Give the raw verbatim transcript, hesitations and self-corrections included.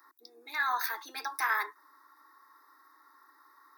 ไม่เอาค่ะพี่ไม่ต้องการ